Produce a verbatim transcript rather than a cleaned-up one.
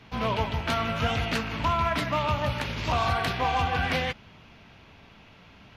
No, I'm just a party boy, party boy, yeah.